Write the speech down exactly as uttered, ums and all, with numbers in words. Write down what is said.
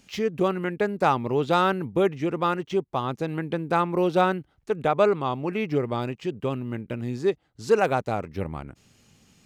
چھِ دۄن منٹَن تام روزان، بٔڑۍ جُرمانہٕ چھِ پانژن منٹَن تام روزان، تہٕ ڈبل معموٗلی جُرمانہٕ چھِ دۄن منٹَن ہٕنٛز زٕ لگاتار جُرمانہٕ۔